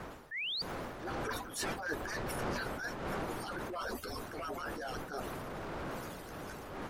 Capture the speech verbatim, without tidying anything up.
La produzione tecnica è alquanto travagliata.